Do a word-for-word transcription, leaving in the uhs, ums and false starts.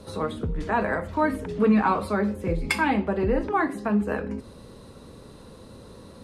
source would be better. Of course, when you outsource, it saves you time, but it is more expensive.